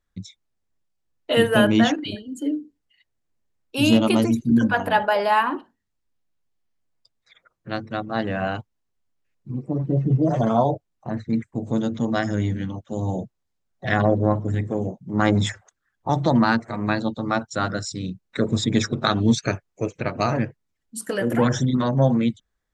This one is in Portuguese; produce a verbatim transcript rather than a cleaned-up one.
E também, tipo, Exatamente. E gera que mais tu estuda para intimidade trabalhar? para trabalhar. No contexto geral, assim, tipo, quando eu tô mais livre, não tô, é alguma coisa que eu mais automática, mais automatizada, assim, que eu consigo escutar música enquanto trabalho, Música eu gosto eletrônica? de normalmente.